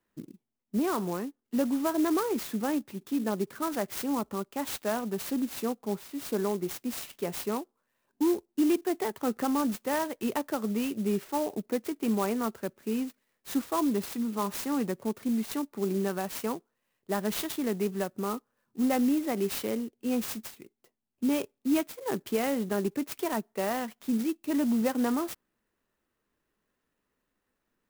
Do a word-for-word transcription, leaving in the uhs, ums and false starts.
Néanmoins, le gouvernement est souvent impliqué dans des transactions en tant qu'acheteur de solutions conçues selon des spécifications ou il est peut-être un commanditaire et accordé des fonds aux petites et moyennes entreprises sous forme de subventions et de contributions pour l'innovation, la recherche et le développement ou la mise à l'échelle et ainsi de suite. Mais y a-t-il un piège dans les petits caractères qui dit que le gouvernement